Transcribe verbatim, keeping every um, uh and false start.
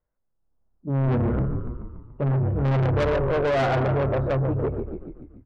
Y me recuerda un poco a lo que pasó aquí, que